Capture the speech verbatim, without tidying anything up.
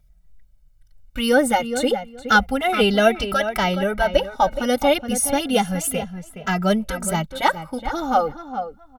প্ৰিয় যাত্ৰী, আপোনাৰ ৰে'লৰ টিকট কাইলৈৰ বাবে সফলতাৰে পিছুৱাই দিয়া হৈছে। আগন্তুক যাত্ৰা শুভ হওক।